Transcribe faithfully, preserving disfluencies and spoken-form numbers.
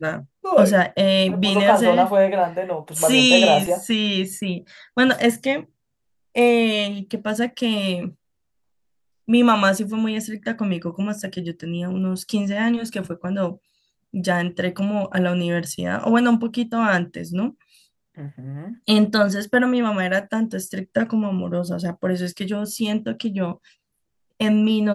Claro. O Ay, sea, eh, me puso vine a cansona, hacer... fue de grande, no, pues valiente Sí, gracia. sí, sí. Bueno, es que, eh, ¿qué pasa? Que mi mamá sí fue muy estricta conmigo como hasta que yo tenía unos quince años, que fue cuando ya entré como a la universidad, o bueno, un poquito antes, ¿no? Ujú. Entonces, pero mi mamá era tanto estricta como amorosa, o sea, por eso es que yo siento que yo en mí no